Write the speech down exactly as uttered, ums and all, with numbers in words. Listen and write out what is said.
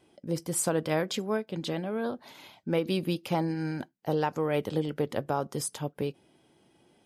with this solidarity work in general. Maybe we can elaborate a little bit about this topic.